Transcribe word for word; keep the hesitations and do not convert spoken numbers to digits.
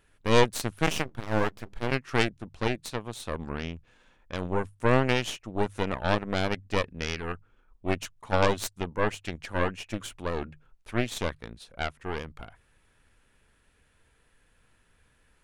They had sufficient power to penetrate the plates of a submarine and were furnished with an automatic detonator which caused the bursting charge to explode three seconds after impact.